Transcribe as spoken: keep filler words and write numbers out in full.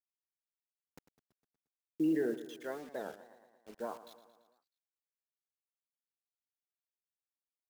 Peter shrank back, aghast.